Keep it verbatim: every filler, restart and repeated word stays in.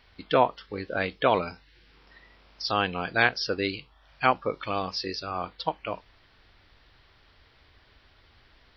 a dot with a dollar sign like that, so the output classes are top dot